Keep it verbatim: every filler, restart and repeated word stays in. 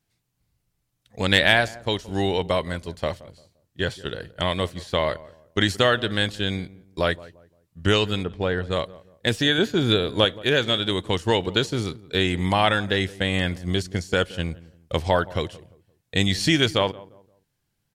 when they asked Coach Rhule about mental toughness yesterday, I don't know if you saw it, but he started to mention, like, building the players up. And see, this is a, like, it has nothing to do with Coach Rhule, but this is a modern day fan's misconception of hard coaching. And you see this all